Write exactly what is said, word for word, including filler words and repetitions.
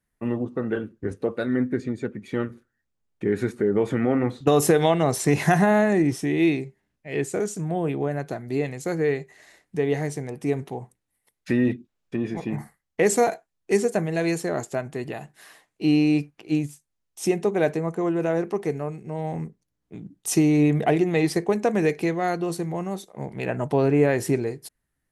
no me gustan de él, que es totalmente ciencia ficción, que es este doce monos. Doce monos, sí. Ay, sí. Esa es muy buena también. Esa es de, de viajes en el tiempo. Sí, sí, sí, sí. Esa, esa también la vi hace bastante ya. Y, y siento que la tengo que volver a ver porque no, no. Si alguien me dice, cuéntame de qué va doce monos, oh, mira, no podría decirle.